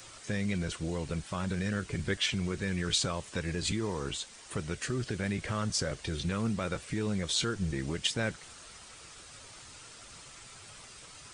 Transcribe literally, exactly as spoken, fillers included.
thing in this world and find an inner conviction within yourself that it is yours, for the truth of any concept is known by the feeling of certainty which that